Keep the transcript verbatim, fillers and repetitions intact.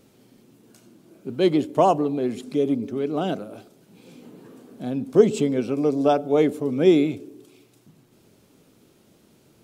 The biggest problem is getting to Atlanta. And preaching is a little that way for me.